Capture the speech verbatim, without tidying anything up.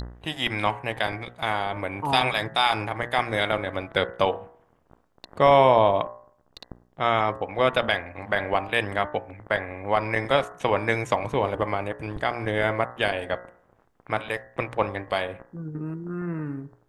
ที่ยิมเนาะในการอ่าเหมือนอ๋อสร้างแรงต้านทำให้กล้ามเนื้อเราเนี่ยมันเติบโตก็อ่าผมก็จะแบ่งแบ่งวันเล่นครับผมแบ่งวันหนึ่งก็ส่วนหนึ่งสองส่วนอะไรประมาณนี้เป็นกล้ามเนื้อมัดใหญ่กับมัดเล็กปนๆกันไปอืม